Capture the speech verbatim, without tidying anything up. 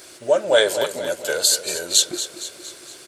One way of looking at this is